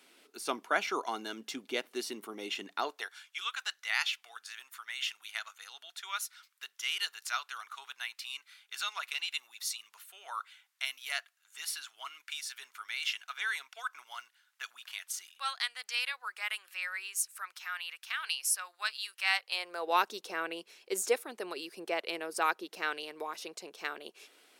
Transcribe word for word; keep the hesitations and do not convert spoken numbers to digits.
some pressure on them to get this information out there. You look at the dashboards of information we have available to us, the data that's out there on COVID nineteen is unlike anything we've seen before, and yet this is one piece of information, a very important one, that we can't see. Well, and the data we're getting varies from county to county. So what you get in Milwaukee County is different than what you can get in Ozaukee County and Washington County.